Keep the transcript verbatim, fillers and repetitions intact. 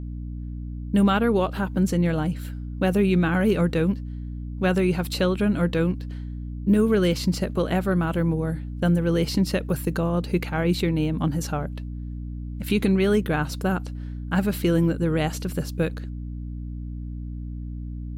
No matter what happens in your life, whether you marry or don't, whether you have children or don't, no relationship will ever matter more than the relationship with the God who carries your name on his heart. If you can really grasp that, I have a feeling that the rest of this book